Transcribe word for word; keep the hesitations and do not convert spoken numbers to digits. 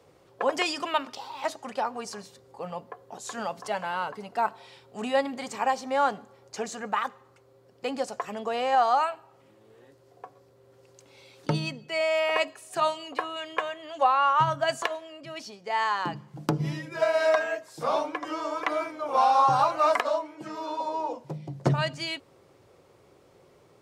언제 이것만 계속 그렇게 하고 있을 건 없, 수는 없잖아. 그러니까 우리 위원님들이 잘하시면 절수를 막 땡겨서 가는 거예요. 이댁 성주는 와가 성주 시작. 이댁 성주는 와가 성주. 저 집